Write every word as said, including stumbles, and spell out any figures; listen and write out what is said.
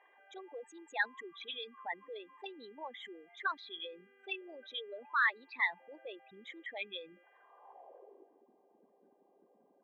中国金奖主持人团队非你莫属，创始人非物质文化遗产湖北评书传人。